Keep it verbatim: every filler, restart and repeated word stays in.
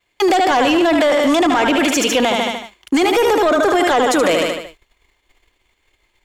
എന്താ കളിയും കണ്ട് ഇങ്ങനെ മടി പിടിച്ചിരിക്കണേ? നിനക്കെന്താ പുറത്തു പോയി കളിച്ചൂടെ?